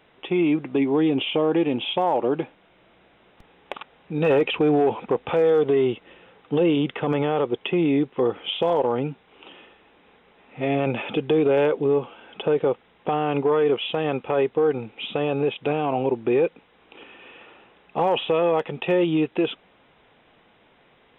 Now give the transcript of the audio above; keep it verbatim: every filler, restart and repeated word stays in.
to be reinserted and soldered. Next, we will prepare the lead coming out of the tube for soldering. And to do that, we'll take a fine grade of sandpaper and sand this down a little bit. Also, I can tell you that this